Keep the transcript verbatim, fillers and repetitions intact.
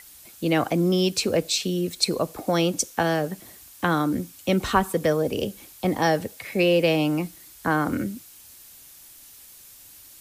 you know, a need to achieve to a point of um, impossibility and of creating um,